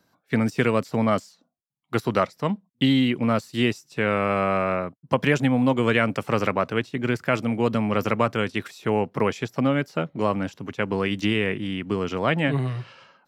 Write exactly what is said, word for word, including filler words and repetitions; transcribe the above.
финансироваться у нас государством, и у нас есть э, по-прежнему много вариантов разрабатывать игры. С каждым годом разрабатывать их все проще становится. Главное, чтобы у тебя была идея и было желание. Угу.